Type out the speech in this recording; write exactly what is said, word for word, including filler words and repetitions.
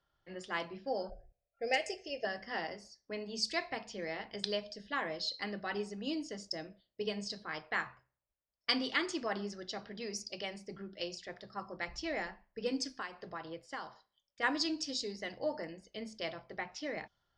in the slide before, rheumatic fever occurs when the strep bacteria is left to flourish and the body's immune system begins to fight back. And the antibodies which are produced against the group A streptococcal bacteria begin to fight the body itself, damaging tissues and organs instead of the bacteria.